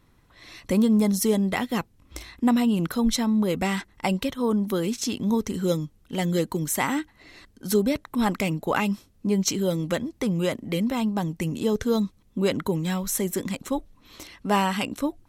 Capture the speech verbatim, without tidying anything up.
Thế nhưng nhân duyên đã gặp. Năm hai nghìn không trăm mười ba, anh kết hôn với chị Ngô Thị Hường, là người cùng xã. Dù biết hoàn cảnh của anh, nhưng chị Hường vẫn tình nguyện đến với anh bằng tình yêu thương, nguyện cùng nhau xây dựng hạnh phúc. Và hạnh phúc